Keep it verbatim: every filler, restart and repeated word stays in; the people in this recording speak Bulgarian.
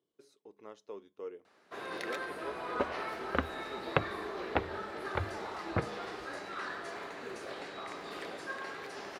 от нашата аудитория.